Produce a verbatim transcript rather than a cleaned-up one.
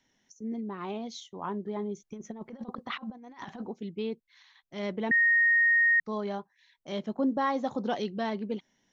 في سن المعاش وعنده يعني ستين سنة وكده، فكنت حابة إن أنا أفاجئه في البيت آآ بلمة تورتاية، آآ فكنت بقى عايزة آخُد رأيِك بقى أجيب